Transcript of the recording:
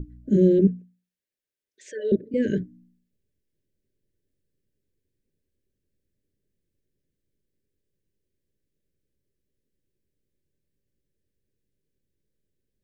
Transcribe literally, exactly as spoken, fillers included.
Um, so yeah.